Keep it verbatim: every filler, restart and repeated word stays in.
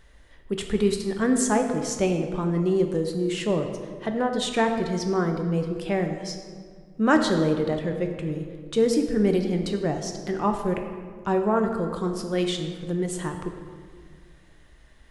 which produced an unsightly stain upon the knee of those new shorts, had not distracted his mind and made him careless. Much elated at her victory, Josie permitted him to rest and offered ironical consolation for the mishap.